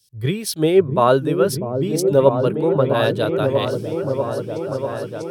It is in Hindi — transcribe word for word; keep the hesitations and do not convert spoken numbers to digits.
ग्रीस में बाल दिवस बीस नवंबर को मनाया जाता है।